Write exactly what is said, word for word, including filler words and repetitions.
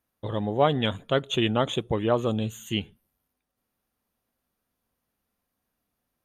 Програмування так чи інакше пов'язане з Сі